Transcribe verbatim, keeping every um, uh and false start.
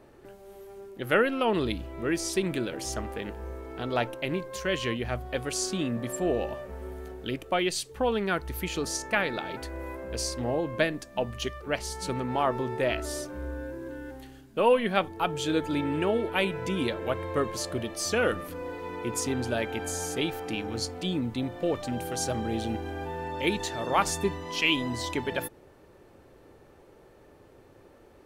Very lonely, very singular something, unlike any treasure you have ever seen before. Lit by a sprawling artificial skylight, a small bent object rests on the marble desk. Though you have absolutely no idea what purpose could it serve, it seems like its safety was deemed important for some reason. Eight rusted chains give it a